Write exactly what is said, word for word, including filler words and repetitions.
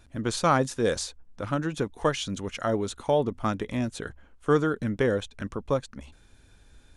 And besides this, the hundreds of questions which I was called upon to answer further embarrassed and perplexed me.